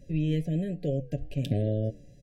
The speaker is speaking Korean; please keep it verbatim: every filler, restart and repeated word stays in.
위해서는 또 어떻게? 어.